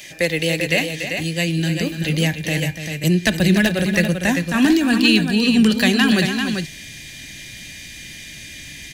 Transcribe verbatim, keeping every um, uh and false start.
Ready ಆಗಿದೆ. ಈಗ ಇನ್ನೊಂದು ರೆಡಿ ಆಗ್ತಾ ಇದೆ. ಎಂತ ಪರಿಮಳ ಬರುತ್ತೆ ಗೊತ್ತಾ? ಸಾಮಾನ್ಯವಾಗಿ ಬೂದು ಕುಂಬಳಕಾಯಿನ